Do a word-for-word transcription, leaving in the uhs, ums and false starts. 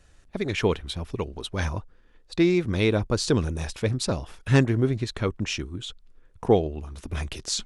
Having assured himself that all was well, Steve made up a similar nest for himself, and removing his coat and shoes, crawled under the blankets.